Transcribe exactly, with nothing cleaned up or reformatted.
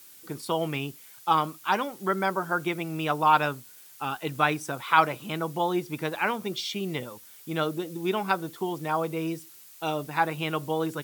console me. Um, I don't remember her giving me a lot of uh, advice of how to handle bullies because I don't think she knew. You know, th- we don't have the tools nowadays of how to handle bullies like